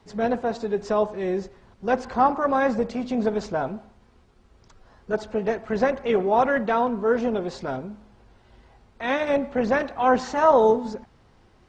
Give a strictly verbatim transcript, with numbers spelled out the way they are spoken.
it's manifested itself is, let's compromise the teachings of Islam, let's pre present a watered down version of Islam, and present ourselves